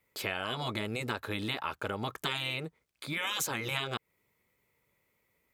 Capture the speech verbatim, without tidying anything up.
खेळा मोग्यांनी दाखयल्ले आक्रमकतायेन किळस हाडली हांगां.